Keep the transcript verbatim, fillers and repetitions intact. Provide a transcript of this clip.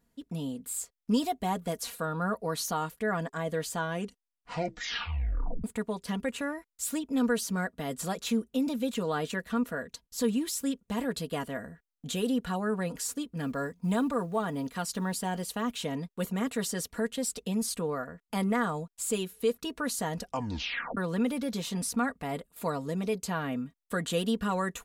Sleep needs. Need a bed that's firmer or softer on either side? Help. Comfortable temperature? Sleep Number smart beds let you individualize your comfort, so you sleep better together. J D Power ranks Sleep Number number one in customer satisfaction with mattresses purchased in-store. And now, save fifty percent on for limited edition smart bed for a limited time. For J D Power